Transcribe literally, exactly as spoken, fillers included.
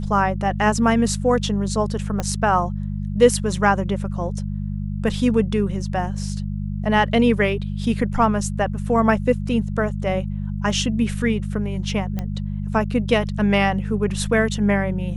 replied that as my misfortune resulted from a spell, this was rather difficult, but he would do his best, and at any rate he could promise that before my fifteenth birthday I should be freed from the enchantment if I could get a man who would swear to marry me